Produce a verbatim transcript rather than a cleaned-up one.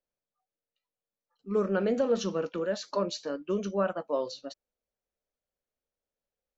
L'ornament de les obertures consta d'uns guardapols vestits amb motius de flors.